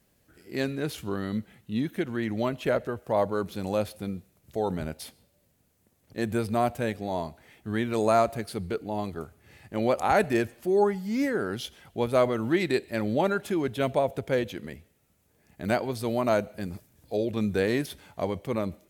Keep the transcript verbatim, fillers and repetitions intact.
in this room, you could read one chapter of Proverbs in less than four minutes. It does not take long. You read it aloud, it takes a bit longer. And what I did for years was I would read it and one or two would jump off the page at me. And that was the one I, in olden days, I would put on